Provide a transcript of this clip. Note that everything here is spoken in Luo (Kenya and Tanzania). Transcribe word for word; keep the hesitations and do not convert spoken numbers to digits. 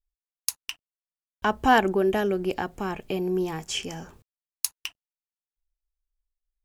Apar go ndalo gi apar en mia achiel.